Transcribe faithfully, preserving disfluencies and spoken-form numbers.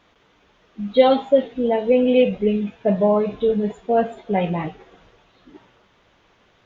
Joseph lovingly brings the boy to his first climax.